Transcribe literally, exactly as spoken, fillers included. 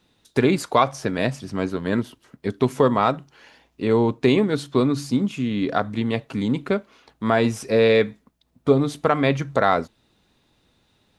três, quatro semestres, mais ou menos, eu tô formado. Eu tenho meus planos, sim, de abrir minha clínica, mas é planos para médio prazo.